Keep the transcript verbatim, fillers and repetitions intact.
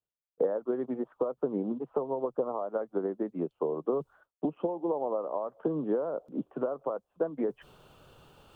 Eğer böyle bir risk varsa niye Milli Savunma Bakanı hala görevde diye sordu. Bu sorgulamalar artınca iktidar partisinden bir açıklama